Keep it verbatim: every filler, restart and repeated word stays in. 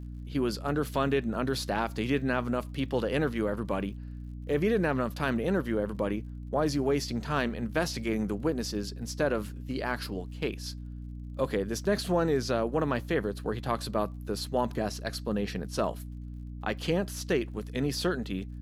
he was underfunded and understaffed. He didn't have enough people to interview everybody. If he didn't have enough time to interview everybody, why is he wasting time investigating the witnesses instead of the actual case? Okay, this next one is uh, one of my favorites, where he talks about the swamp gas explanation itself. I can't state with any certainty